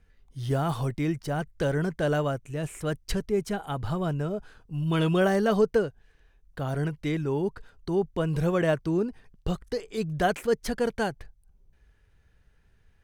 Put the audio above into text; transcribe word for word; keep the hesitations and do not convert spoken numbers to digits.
या हॉटेलच्या तरणतलावातल्या स्वच्छतेच्या अभावानं मळमळायला होतं, कारण ते लोक तो पंधरवड्यातून फक्त एकदाच स्वच्छ करतात.